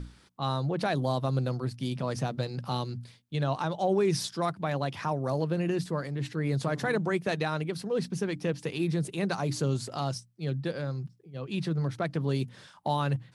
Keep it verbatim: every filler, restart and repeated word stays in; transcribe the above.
um, which I love. I'm a numbers geek, always have been. Um, you know, I'm always struck by like how relevant it is to our industry. And so I try to break that down and give some really specific tips to agents and to I S Os, uh, you know, d- um, you know, each of them respectively on